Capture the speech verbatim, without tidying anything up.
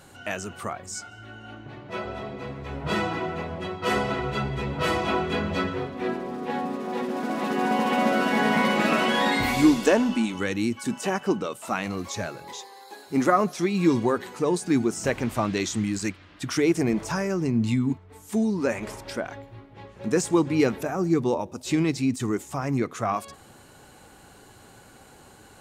as a prize. You'll then be ready to tackle the final challenge. In round three, you'll work closely with Second Foundation Music to create an entirely new, full-length track. This will be a valuable opportunity to refine your craft